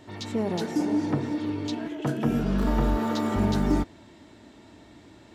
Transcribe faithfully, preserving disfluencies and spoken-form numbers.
Ще раз.